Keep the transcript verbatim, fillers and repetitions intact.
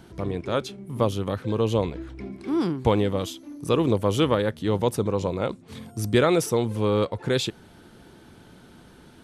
Pamiętać, w warzywach mrożonych, mm. ponieważ zarówno warzywa, jak i owoce mrożone zbierane są w okresie